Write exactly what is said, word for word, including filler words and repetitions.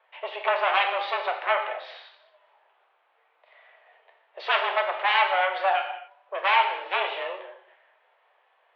It's because they have no sense of purpose. It says in the book of Proverbs that without vision,